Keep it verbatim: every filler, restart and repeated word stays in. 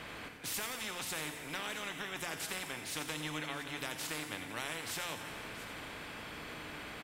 Some of you will say, no, I don't agree with that statement. So then you would argue that statement, right? So